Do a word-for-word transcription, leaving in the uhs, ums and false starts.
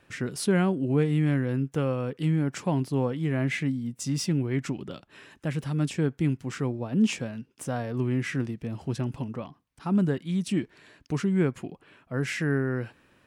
是，虽然五位音乐人的音乐创作依然是以即兴为主的，但是他们却并不是完全在录音室里边互相碰撞。他们的依据不是乐谱，而是